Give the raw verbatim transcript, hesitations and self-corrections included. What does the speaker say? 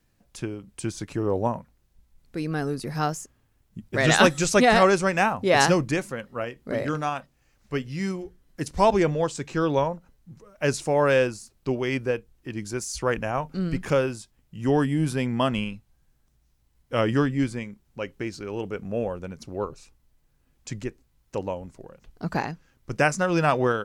to to secure a loan. But you might lose your house. Right just now. like just like yeah. how it is right now. Yeah. It's no different, right? right? But you're not. But you, it's probably a more secure loan as far as the way that it exists right now, mm. because you're using money. Uh, you're using like basically a little bit more than it's worth to get the loan for it. Okay. But that's not really not where